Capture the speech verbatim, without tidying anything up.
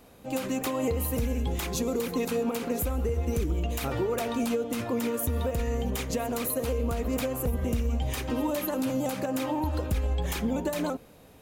Que eu te conheci, juro tive uma impressão de ti. Agora que eu te conheço bem, já não sei mais viver sem ti. Tu és a minha canuca, miúda não